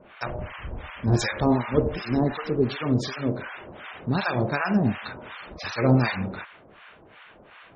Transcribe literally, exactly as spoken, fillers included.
なぜパンを持っていないことで議論するのか、まだわからないのか、悟らないのか。